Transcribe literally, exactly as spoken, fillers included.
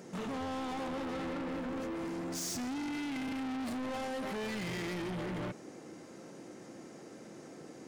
Heart seems like a year